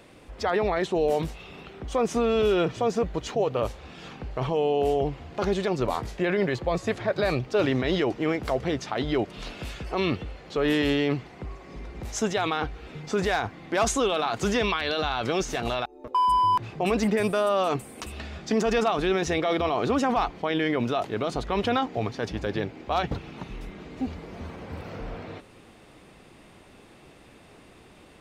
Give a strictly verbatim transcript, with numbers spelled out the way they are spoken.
家用来说，算是算是不错的。然后大概就这样子吧。Steering responsive headlamp 这里没有，因为高配才有。嗯，所以试驾吗？试驾，不要试了啦，直接买了啦，不用想了啦。我们今天的新车介绍就这边先告一段落，有什么想法欢迎留言给我们知道，也不要 subscribe channel， 我们下期再见，拜。